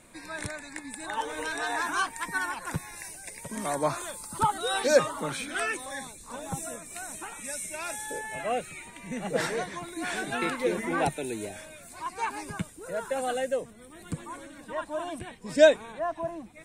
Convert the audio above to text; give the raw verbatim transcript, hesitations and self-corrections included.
Baba. Koş. Ya.